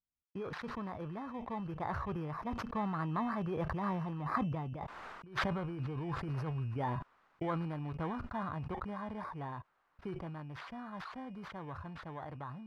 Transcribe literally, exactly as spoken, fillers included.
يؤسفنا إبلاغكم بتأخر رحلتكم عن موعد إقلاعها المحدد بسبب الظروف الجوية، ومن المتوقع أن تقلع الرحلة في تمام الساعة السادسة وخمسة وأربعين